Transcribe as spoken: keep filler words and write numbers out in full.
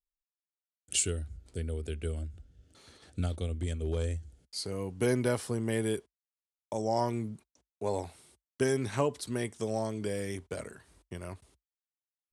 Sure. They know what they're doing. Not going to be in the way. So Ben definitely made it a long, well, Ben helped make the long day better, you know?